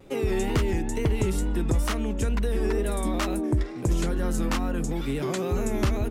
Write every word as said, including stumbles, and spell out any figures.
ए तेरे इश्क दा सानू चंदेरा नशा जा सवार हो गया।